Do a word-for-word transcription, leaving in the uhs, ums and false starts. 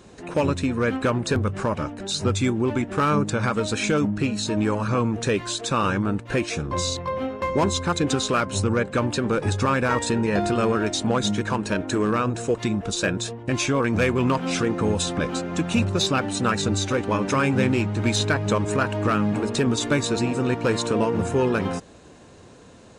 Quality red gum timber products that you will be proud to have as a showpiece in your home takes time and patience. Once cut into slabs, the red gum timber is dried out in the air to lower its moisture content to around fourteen percent, ensuring they will not shrink or split. To keep the slabs nice and straight while drying, they need to be stacked on flat ground with timber spacers evenly placed along the full length.